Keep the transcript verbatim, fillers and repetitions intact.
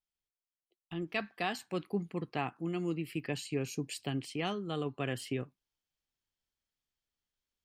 En cap cas pot comportar una modificació substancial de l'operació.